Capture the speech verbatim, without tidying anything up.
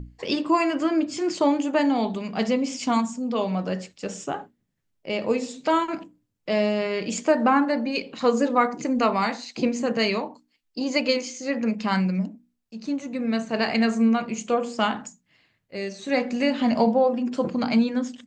İlk oynadığım için sonuncu ben oldum. Acemi şansım da olmadı açıkçası. E, o yüzden e, işte ben de bir hazır vaktim de var. Kimse de yok. İyice geliştirirdim kendimi. İkinci gün mesela en azından üç dört saat e, sürekli hani o bowling topunu en iyi nasıl